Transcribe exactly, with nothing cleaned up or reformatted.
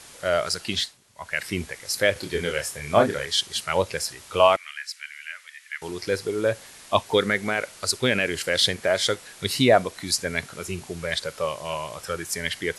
az a kis, akár fintech, ezt fel tudja növeszteni nagyra, és, és már ott lesz, hogy egy Klarna lesz belőle, vagy egy Revolut lesz belőle, akkor meg már azok olyan erős versenytársak, hogy hiába küzdenek az inkumbens, tehát a, a, a tradicionális piac